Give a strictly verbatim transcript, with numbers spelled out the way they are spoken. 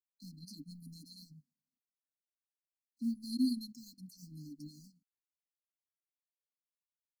แต่รู้สึกว่ามันไม่ได้คือเรื่องนั้นกลายเป็นข่าวใหญ่ไปแล้ว